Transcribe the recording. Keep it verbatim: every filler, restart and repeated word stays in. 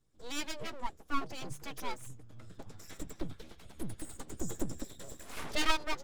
leaving him with fourteen stitches. Get on with